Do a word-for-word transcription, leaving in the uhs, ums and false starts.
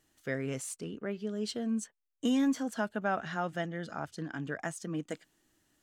various state regulations, and he'll talk about how vendors often underestimate the